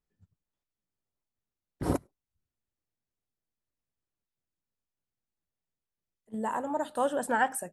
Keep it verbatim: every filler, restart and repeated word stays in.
لا انا ما رحتهاش، بس انا عكسك.